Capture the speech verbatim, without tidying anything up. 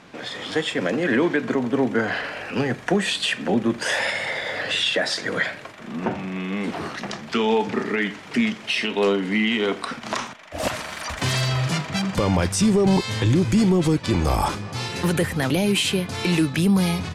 Зачем? Они любят друг друга. Ну и пусть будут счастливы. Добрый ты человек. По мотивам любимого кино. Вдохновляющее, любимое,